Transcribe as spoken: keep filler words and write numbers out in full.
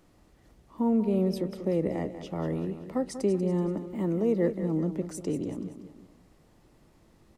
Home games were played at Chari Park Stadium and later in Olympic Stadium.